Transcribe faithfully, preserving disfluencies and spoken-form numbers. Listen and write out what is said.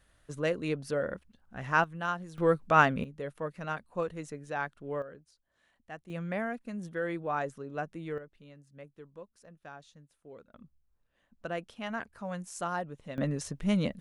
has lately observed, I have not his work by me, therefore cannot quote his exact words, that the Americans very wisely let the Europeans make their books and fashions for them. But I cannot coincide with him in this opinion.